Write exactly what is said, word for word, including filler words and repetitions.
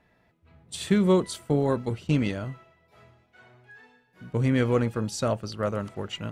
Two votes for Bohemia. Bohemia voting for himself is rather unfortunate.